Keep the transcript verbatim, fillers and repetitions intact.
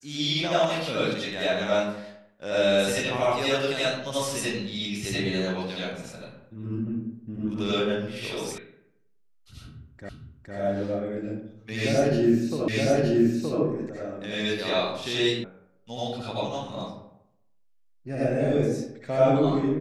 İyi ama kim ölecek yani ben e, seni partiye alırken nasıl senin iyilik seviyene bakacak mesela. Hı hı. Hı hı. Bu da önemli bir şey olacak. Galiba öyle. Güzel Neyse. keyifli sohbet. Güzel keyifli sohbetti abi. Evet ya şey ne oldu, kapatmam lazım. Yani evet. Bir kahve koyayım.